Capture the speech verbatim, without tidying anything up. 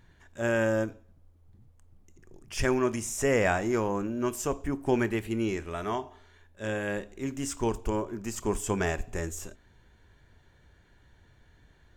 Eh, c'è un'odissea, io non so più come definirla, no? Eh, il discorso, il discorso Mertens.